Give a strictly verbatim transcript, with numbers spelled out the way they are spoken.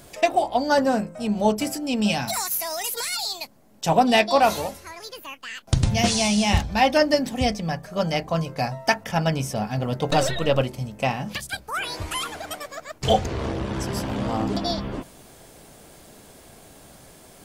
최고 엉아는 이 모티스님이야. 저건 내 거라고. 야야야 말도 안 되는 소리 하지마. 그건 내 거니까 딱 가만히 있어. 안 그러면 독가스 뿌려버릴 테니까. 어?